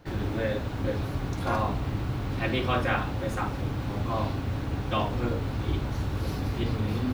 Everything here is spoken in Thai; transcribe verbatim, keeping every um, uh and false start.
เลยเลยก็แทนที่เขาจะไปสั่งผมเขาก็ดองเพิ่มอีกทีนึง